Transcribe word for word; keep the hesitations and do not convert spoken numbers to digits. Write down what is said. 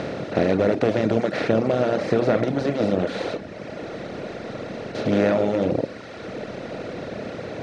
Aí agora eu tô vendo uma que chama Seus Amigos e Vizinhos, que é um